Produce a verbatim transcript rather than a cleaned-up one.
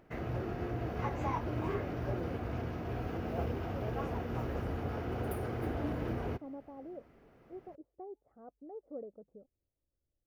समताले एउटा स्थायी छाप नै छोडेको थियो।